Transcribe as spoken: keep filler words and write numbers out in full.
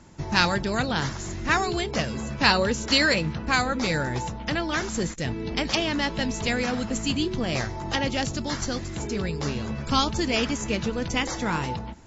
power door locks, power windows, power steering, power mirrors, an alarm system, an A M F M stereo with a C D player, an adjustable tilt steering wheel. Call today to schedule a test drive.